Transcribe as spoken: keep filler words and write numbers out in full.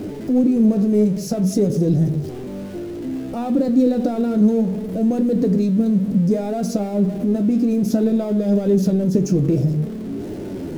पूरी उम्मत में सबसे अफजल हैं। आप रज़ी अल्लाह ताला अन्हु उम्र में तकरीबन ग्यारह साल नबी करीम सल्लल्लाहु अलैहि वसल्लम से छोटे हैं।